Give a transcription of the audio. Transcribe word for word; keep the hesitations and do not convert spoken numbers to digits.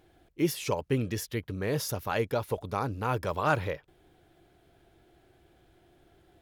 اس shopping district میں صفائی کا فقدان ناگوار ہے۔